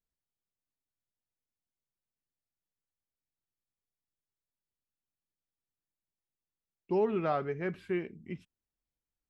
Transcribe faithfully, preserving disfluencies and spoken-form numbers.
Doğrudur abi. Hepsi